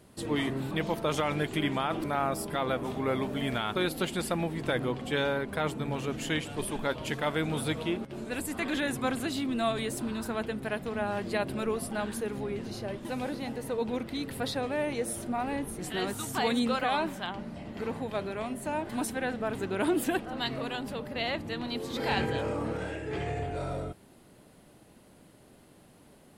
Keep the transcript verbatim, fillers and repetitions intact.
Swój niepowtarzalny klimat na skalę w ogóle Lublina. To jest coś niesamowitego, gdzie każdy może przyjść, posłuchać ciekawej muzyki. Z racji tego, że jest bardzo zimno, jest minusowa temperatura, dziad mróz nam serwuje dzisiaj. Zamarznięte są ogórki kwaszone, jest smalec, jest nawet słoninka. Grochowa gorąca. Atmosfera jest bardzo gorąca. To ma gorącą krew, temu nie przeszkadza.